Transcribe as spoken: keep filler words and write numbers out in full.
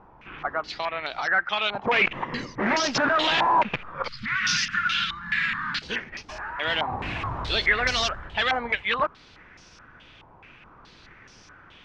I got caught in it. I got caught in a twig. Run to the left! Hey, Random. Look, you're looking a little. Hey, Random, you look.